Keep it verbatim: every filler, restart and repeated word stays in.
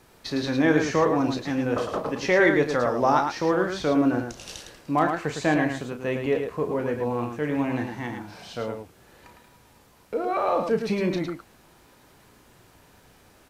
And they're the short ones, and the, the cherry bits are a lot shorter, so I'm going to mark for center so that they get put where they belong, thirty-one and a half. So, oh, fifteen and two.